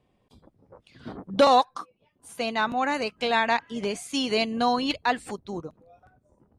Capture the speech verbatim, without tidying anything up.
Doc se enamora de Clara y decide no ir al futuro.